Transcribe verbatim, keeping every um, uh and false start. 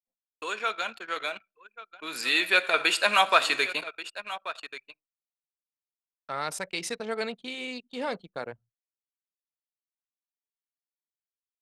Tô jogando, tô jogando. Inclusive, acabei de terminar uma partida aqui. Acabei de terminar uma partida aqui. Ah, saquei. Você tá jogando em que, que rank, cara?